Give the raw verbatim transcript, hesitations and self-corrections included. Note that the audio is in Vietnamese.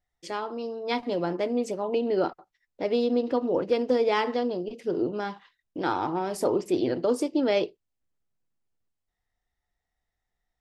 sau mình nhắc nhở bản thân mình sẽ không đi nữa, tại vì mình không muốn dành thời gian cho những cái thứ mà nó xấu xí, nó toxic như vậy.